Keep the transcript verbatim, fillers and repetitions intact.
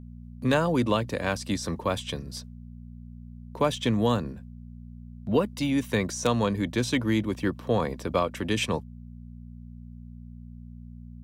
Now we'd like to ask you some questions. Question one. What do you think someone who disagreed with your point about traditional